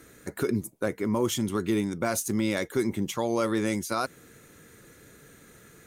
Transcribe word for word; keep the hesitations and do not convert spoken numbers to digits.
I couldn't, like, emotions were getting the best of me. I couldn't control everything. So I,